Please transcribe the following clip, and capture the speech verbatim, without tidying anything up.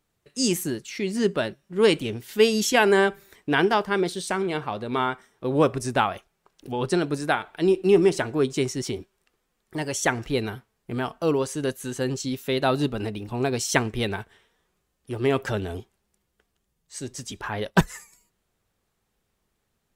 意思去日本、瑞典飞一下呢？难道他们是商量好的吗？呃、我也不知道哎、欸，我真的不知道。啊、你你有没有想过一件事情？那个相片呢、啊？有没有俄罗斯的直升机飞到日本的领空那个相片啊？有没有可能是自己拍的？